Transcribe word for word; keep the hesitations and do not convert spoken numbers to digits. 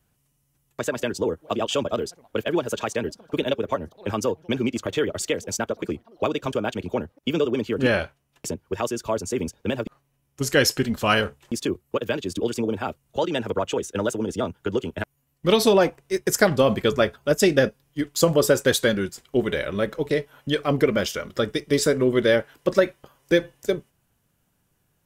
If I set my standards lower, I'll be outshone by others. But if everyone has such high standards, who can end up with a partner? In Hanzhou, men who meet these criteria are scarce and snapped up quickly. Why would they come to a matchmaking corner? Even though the women here are yeah. decent, with houses, cars, and savings, the men have this guy's spitting fire. These two. What advantages do older single women have? Quality men have a broad choice, and unless a woman is young, good looking, and but also, like, it, it's kind of dumb because, like, let's say that you, someone sets their standards over there. And like, okay, yeah, I'm gonna match them. Like, they, they set it over there. But, like, they, they,